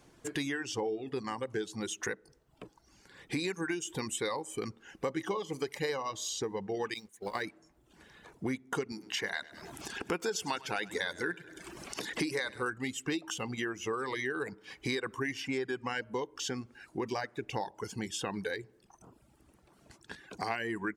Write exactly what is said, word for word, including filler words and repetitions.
fifty years old and on a business trip. He introduced himself, and but because of the chaos of a boarding flight, we couldn't chat. But this much I gathered. He had heard me speak some years earlier, and he had appreciated my books and would like to talk with me someday. I